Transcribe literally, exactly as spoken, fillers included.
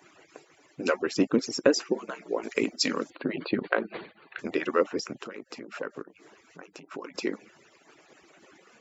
The number sequence is S four nine one eight zero three two N, and date of birth is the twenty-second of February, nineteen forty-two.